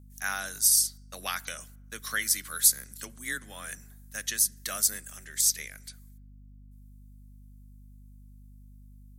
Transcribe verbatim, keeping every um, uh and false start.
as the wacko, the crazy person, the weird one that just doesn't understand.